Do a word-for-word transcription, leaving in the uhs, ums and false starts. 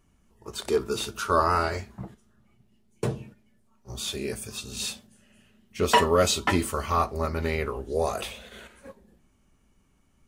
Let's give this a try. We'll see if this is just a recipe for hot lemonade or what.